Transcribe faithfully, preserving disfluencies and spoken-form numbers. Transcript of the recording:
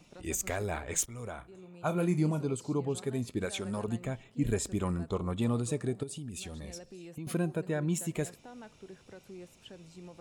Escala, explora. Habla el idioma del oscuro bosque de inspiración nórdica y respira un entorno lleno de secretos y misiones. Enfréntate a místicas